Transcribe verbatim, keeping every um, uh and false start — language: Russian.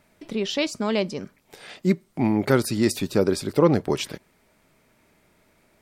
три шесть ноль один. И, кажется, есть ведь адрес электронной почты.